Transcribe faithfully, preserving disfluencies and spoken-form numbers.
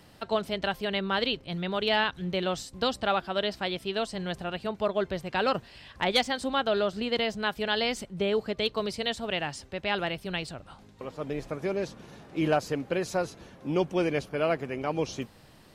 Concentración en Madrid en memoria de los dos trabajadores fallecidos en nuestra región por golpes de calor. A ella se han sumado los líderes nacionales de U G T y comisiones obreras. Pepe Álvarez y Unai Sordo. Las administraciones y las empresas no pueden esperar a que tengamos